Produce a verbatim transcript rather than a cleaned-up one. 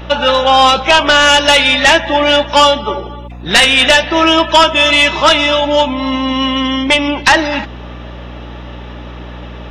أدراك ما ليلة القدر ليلة القدر خير من ألف